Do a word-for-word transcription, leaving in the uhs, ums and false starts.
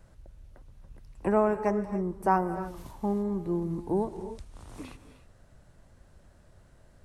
Rawl kan hun cang, hung dum uh.